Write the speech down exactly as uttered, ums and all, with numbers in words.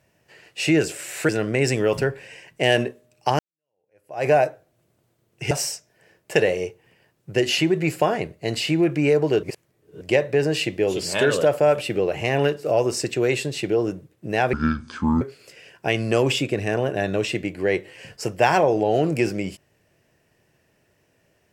She is freaking an amazing realtor. And I, if I got hits today, that she would be fine. And she would be able to get business. She'd be able to stir stuff up. She'd be able to handle it, all the situations. She'd be able to navigate through. I know she can handle it, and I know she'd be great. So that alone gives me